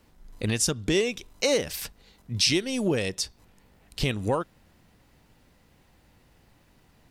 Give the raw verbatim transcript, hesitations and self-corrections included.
And it's a big if. Jimmy Witt can work